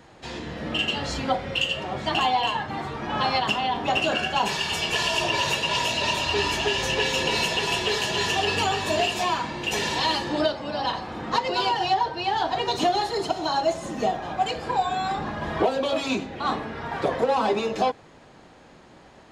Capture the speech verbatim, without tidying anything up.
收咯，再下啦，下啦，下啦，别做就走。啊，你叫人坐咧遮？啊，哭了哭了啦！啊，你跪跪好跪好，啊，你个穿啊顺穿下要死啊！我你看。我来问你，啊，就我海面口。